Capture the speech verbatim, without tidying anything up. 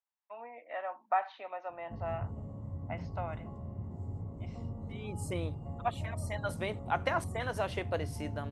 Era batia mais ou menos a a história. Sim, sim. Eu achei as cenas bem até as cenas eu achei parecida.